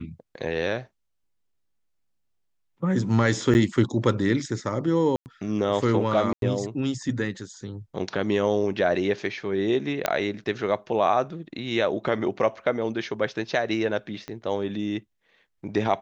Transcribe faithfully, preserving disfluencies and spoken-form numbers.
É? Mas, mas foi, foi culpa dele, você sabe? Ou Não, foi foi um uma, um, inc- caminhão. um incidente assim? Um caminhão de areia fechou ele, aí ele teve que jogar pro lado e a- o, cami- o próprio caminhão deixou bastante areia na pista, então ele derrapou